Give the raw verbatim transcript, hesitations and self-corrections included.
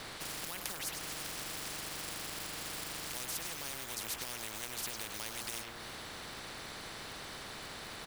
One person. While the city of Miami was responding, we understand that Miami-Dade